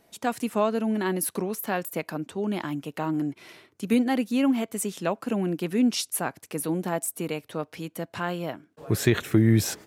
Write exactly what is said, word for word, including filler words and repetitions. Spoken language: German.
nicht auf die Forderungen eines Großteils der Kantone eingegangen. Die Bündner Regierung hätte sich Lockerungen gewünscht, sagt Gesundheitsdirektor Peter Paye. Aus Sicht von uns